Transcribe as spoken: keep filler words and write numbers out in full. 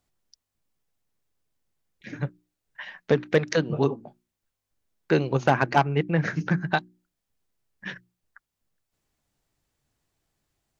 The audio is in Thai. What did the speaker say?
เป็นเป็นกึ่งอุกึ่งอุตสาหกรรมนิดนึง